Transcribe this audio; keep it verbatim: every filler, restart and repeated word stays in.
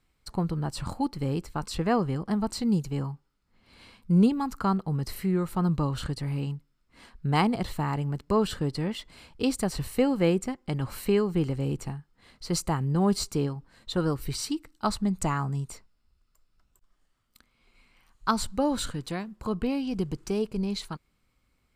Het komt omdat ze goed weet wat ze wel wil en wat ze niet wil. Niemand kan om het vuur van een boogschutter heen. Mijn ervaring met boogschutters is dat ze veel weten en nog veel willen weten. Ze staan nooit stil, zowel fysiek als mentaal niet. Als boogschutter probeer je de betekenis van